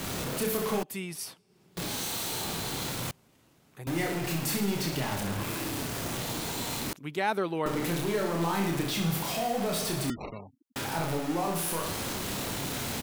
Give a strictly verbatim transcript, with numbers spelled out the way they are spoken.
difficulties, and yet we continue to gather. We gather, Lord, because we are reminded that you have called us to do so out of a love for